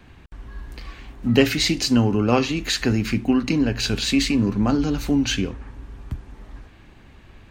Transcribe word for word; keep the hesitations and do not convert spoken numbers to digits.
Dèficits neurològics que dificultin l'exercici normal de la funció.